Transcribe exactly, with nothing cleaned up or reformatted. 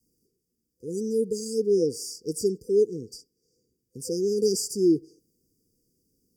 Bring your Bibles. It's important. And so I want us to